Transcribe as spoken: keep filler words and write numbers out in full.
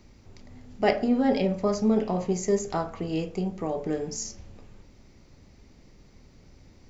but even enforcement officers are creating problems